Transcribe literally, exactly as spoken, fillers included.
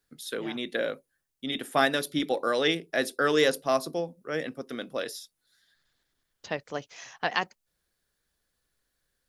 So yeah. we need to, you need to find those people early, as early as possible, right? And put them in place. Totally. I, I,